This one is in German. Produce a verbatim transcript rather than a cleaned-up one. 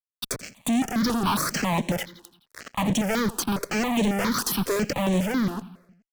die ihre Macht haben. Aber die Welt mit all ihrer Macht vergeht ohnehin.